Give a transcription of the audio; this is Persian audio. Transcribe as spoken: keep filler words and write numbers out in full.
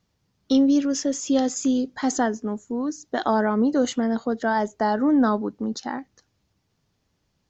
این ویروس سیاسی پس از نفوذ به آرامی دشمن خود را از درون نابود می‌کرد.